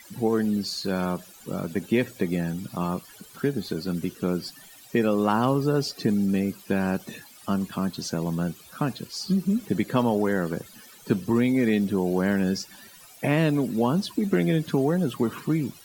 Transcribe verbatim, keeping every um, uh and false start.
Horton's uh, uh, the gift again of criticism, because it allows us to make that unconscious element conscious, mm-hmm. to become aware of it, to bring it into awareness. And once we bring it into awareness, we're free.